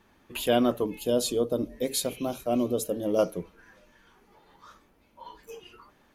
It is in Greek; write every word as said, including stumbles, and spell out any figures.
πια να τον πιάσει όταν έξαφνα χάνοντας τα μυαλά του